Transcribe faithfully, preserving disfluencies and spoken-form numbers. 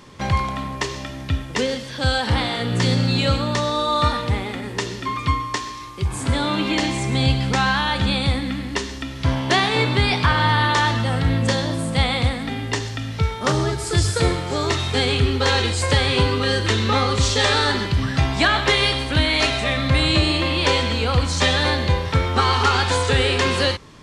With her hand in your hand, it's no use me crying. Baby, I understand. Oh, it's a simple thing, but it's stained with emotion. Your big flame threw me in the ocean. My heartstrings are